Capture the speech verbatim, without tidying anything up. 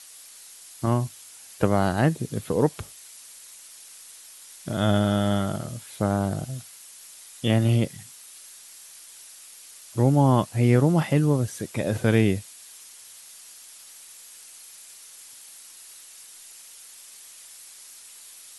اه، طب عادي في اوروبا. آه ف يعني روما، هي روما حلوة بس كأثرية.